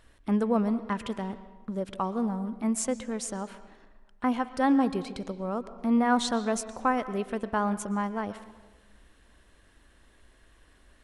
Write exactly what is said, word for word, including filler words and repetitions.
And the woman, after that, lived all alone, and said to herself, I have done my duty to the world, and now shall rest quietly for the balance of my life.